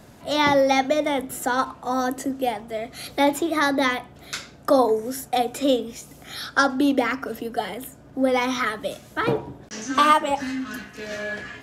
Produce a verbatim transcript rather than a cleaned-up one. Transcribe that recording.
and lemon and salt all together. Let's see how that goes and tastes. I'll be back with you guys when I have it. Bye. I have it.